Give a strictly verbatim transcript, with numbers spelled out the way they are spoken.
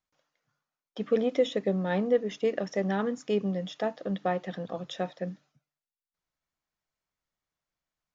Die politische Gemeinde besteht aus der namensgebenden Stadt und weiteren Ortschaften.